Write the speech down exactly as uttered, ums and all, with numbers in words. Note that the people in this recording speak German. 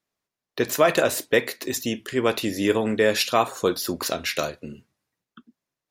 Der zweite Aspekt ist die Privatisierung der Strafvollzugsanstalten.